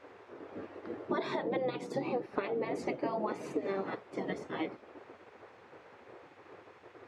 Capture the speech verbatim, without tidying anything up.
What happened next to him five minutes ago was now at the other side.